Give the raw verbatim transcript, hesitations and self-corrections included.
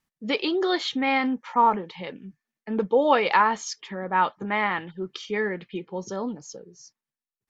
The Englishman prodded him, and the boy asked her about the man who cured people's illnesses.